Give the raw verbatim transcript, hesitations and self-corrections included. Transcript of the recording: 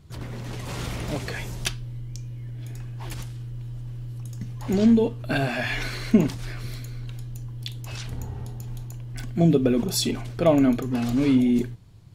Ok. Mondo eh. mondo è bello grossino, però non è un problema. Noi